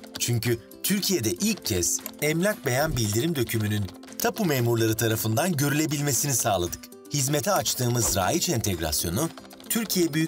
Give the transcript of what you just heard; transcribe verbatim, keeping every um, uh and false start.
Çünkü Türkiye'de ilk kez emlak beyan bildirim dökümünün tapu memurları tarafından görülebilmesini sağladık. Hizmete açtığımız Raiç entegrasyonu, Türkiye Büyük